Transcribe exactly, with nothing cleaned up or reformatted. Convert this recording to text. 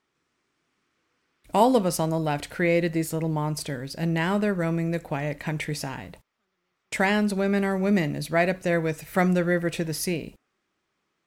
All of us on the left created these little monsters, and now they're roaming the quiet countryside. Trans women are women is right up there with From the River to the Sea.